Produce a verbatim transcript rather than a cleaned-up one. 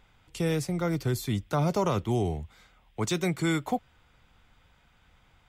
이렇게 생각이 될 수 있다 하더라도 어쨌든 그 콕